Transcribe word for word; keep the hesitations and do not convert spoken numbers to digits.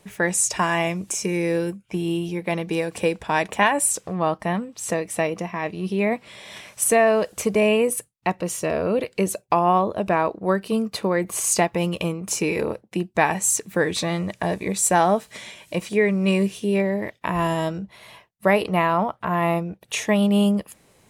first time to the You're Gonna Be Okay podcast. Welcome. So excited to have you here. So today's episode is all about working towards stepping into the best version of yourself. If you're new here, um, right now I'm training